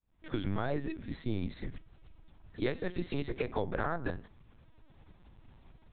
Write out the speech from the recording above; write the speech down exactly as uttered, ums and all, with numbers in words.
mais eficiência. E essa eficiência que é cobrada